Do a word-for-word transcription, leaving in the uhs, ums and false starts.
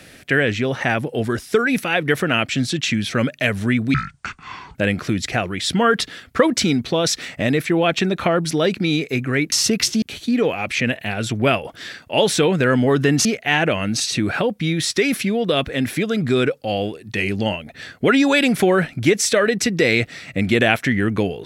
as you'll have over thirty-five different options to choose from every week. That includes Calorie Smart, Protein Plus, and if you're watching the carbs like me, a great sixty keto option as well. Also, there are more than sixty add-ons to help you stay fueled up and feeling good all day long. What are you waiting for? Get started today and get after your goals.